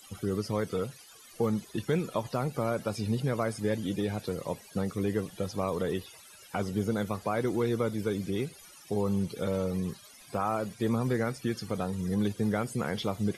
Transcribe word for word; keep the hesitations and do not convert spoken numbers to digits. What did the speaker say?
Früher bis heute. Und ich bin auch dankbar, dass ich nicht mehr weiß, wer die Idee hatte, ob mein Kollege das war oder ich. Also wir sind einfach beide Urheber dieser Idee und ähm, da dem haben wir ganz viel zu verdanken, nämlich dem ganzen Einschlafen mit